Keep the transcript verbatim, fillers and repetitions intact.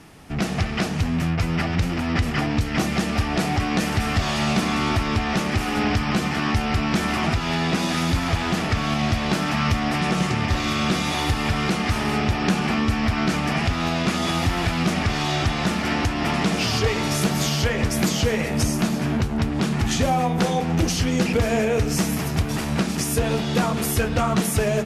Шесть, działa uszy bez. Sedam, sedam, sedam.